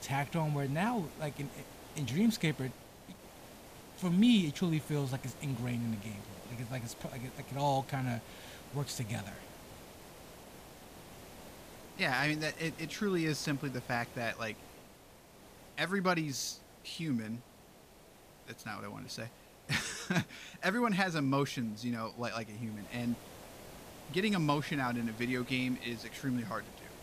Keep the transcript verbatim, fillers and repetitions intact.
tacked on. Where now, like in in Dreamscaper, for me, it truly feels like it's ingrained in the game. Like it's like it's like it, like it all kind of works together. Yeah, I mean that it, it truly is simply the fact that like everybody's human. That's not what I wanted to say. Everyone has emotions, you know, like like a human, and getting emotion out in a video game is extremely hard to do.